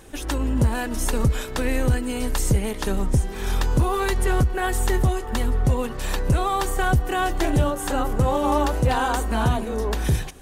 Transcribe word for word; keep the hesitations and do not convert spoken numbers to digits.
Между нами все было не всерьез. Уйдет на сегодня боль, но завтра вернется вновь, я знаю.